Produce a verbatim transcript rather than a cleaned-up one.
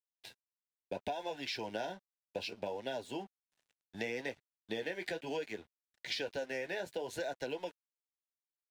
בפעם הראשונה, בעונה הזו, נהנה. נהנה מכדורגל. כשאתה נהנה, אז אתה עושה, אתה לא מרגיש